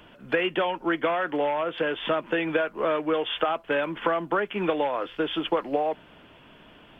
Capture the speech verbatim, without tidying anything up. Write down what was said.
they don't regard laws as something that uh, will stop them from breaking the laws. This is what law